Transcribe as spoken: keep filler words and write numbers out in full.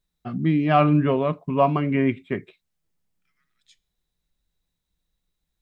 Yani bir yardımcı olarak kullanman gerekecek.